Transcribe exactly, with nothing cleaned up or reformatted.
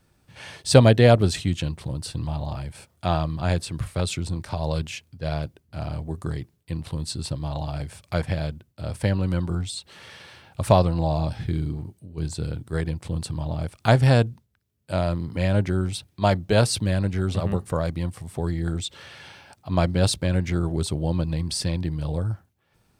So my dad was a huge influence in my life. Um, I had some professors in college that uh, were great influences in my life. I've had uh, family members, a father-in-law who was a great influence in my life. I've had um, managers, my best managers, mm-hmm. I worked for I B M for four years. My best manager was a woman named Sandy Miller.